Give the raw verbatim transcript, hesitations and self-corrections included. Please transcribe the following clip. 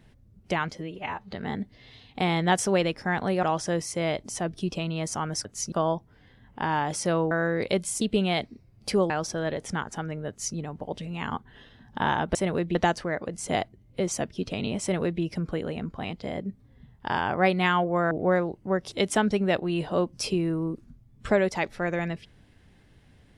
down to the abdomen. And that's the way they currently also sit subcutaneous on the skull. Uh, so it's keeping it to a while so that it's not something that's, you know, bulging out. Uh, but then it would be, but that's where it would sit, is subcutaneous, and it would be completely implanted. Uh, right now we're, we're, we're, it's something that we hope to prototype further in the future.